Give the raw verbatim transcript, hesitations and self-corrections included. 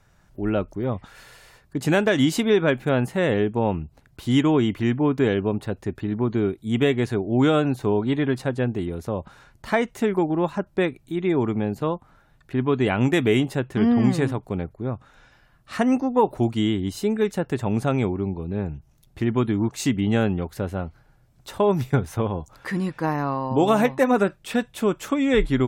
올랐고요. 그 지난달 이십 일 발표한 새 앨범 비로 이 빌보드 앨범 차트 빌보드 이백에서 오 연속 일 위를 차지한 데 이어서 타이틀곡으로 핫백 일 위에 오르면서 빌보드 양대 메인 차트를 음. 동시에 석권했고요. 한국어 곡이 이 싱글 차트 정상에 오른 거는 빌보드 육십이 년 역사상 처음이어서 그니까요. 뭐가 할 때마다 최초 초유의 기록